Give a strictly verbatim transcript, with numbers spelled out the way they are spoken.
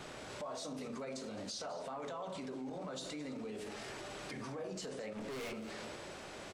by something greater than itself. I would argue that we're almost dealing with the greater thing being